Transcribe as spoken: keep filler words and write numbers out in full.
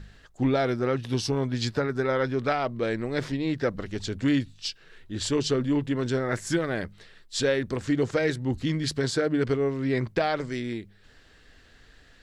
cullare dall'alto suono digitale della Radio D A B, e non è finita, perché c'è Twitch, il social di ultima generazione, c'è il profilo Facebook indispensabile per orientarvi